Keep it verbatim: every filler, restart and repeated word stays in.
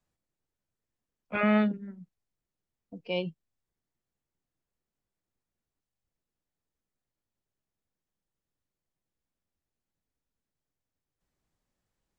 Mm, ok.